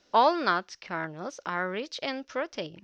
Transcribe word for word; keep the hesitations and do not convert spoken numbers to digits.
All nut kernels are rich in protein.